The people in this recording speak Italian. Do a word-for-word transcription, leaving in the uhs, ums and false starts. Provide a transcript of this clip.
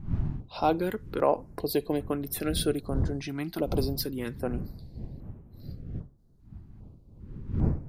Hagar, però, pose come condizione al suo ricongiungimento la presenza di Anthony.